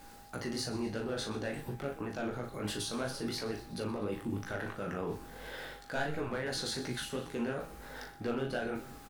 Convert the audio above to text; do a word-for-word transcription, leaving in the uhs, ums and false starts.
अतिथि सङ्घीय दरबार समुदायका उपप्रमुख नेता लेखक अंशु समाजसेवीसँग जम्मा भएको उद्घाटन गर्न हो। कार्यक्रम महिला सशक्ति स्रोत केन्द्र जनजागरण